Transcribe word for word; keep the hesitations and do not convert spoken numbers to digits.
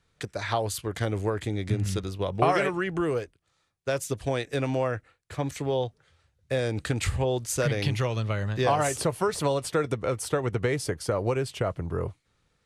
at the house, we're kind of working against mm-hmm. it as well. But All we're right. going to rebrew it. That's the point, in a more comfortable and controlled setting. Controlled environment. Yes. All right, so first of all, let's start at the let's start with the basics. Uh, what is Chop and Brew?